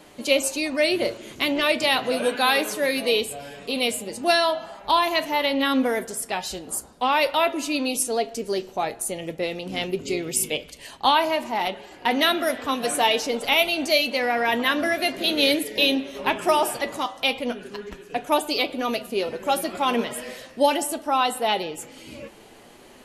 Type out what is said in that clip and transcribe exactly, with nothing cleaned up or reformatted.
suggest you read it, and no doubt we will go through this in estimates. Well, I have had a number of discussions. I, I presume you selectively quote Senator Birmingham, with due respect. I have had a number of conversations, and indeed there are a number of opinions in across, econ, across the economic field, across economists. What a surprise that is.